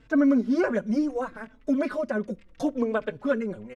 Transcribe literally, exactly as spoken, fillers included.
ทำไมมึงเหี้ยแบบนี้วะฮะกูไม่เข้าใจกูคบมึงมาเป็นเพื่อนได้ไงเนี่ย